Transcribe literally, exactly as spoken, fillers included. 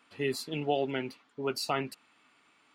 his involvement with Scientology.